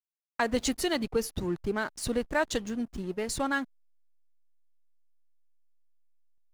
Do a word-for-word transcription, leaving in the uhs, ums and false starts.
Ad eccezione di quest'ultima, sulle tracce aggiuntive suona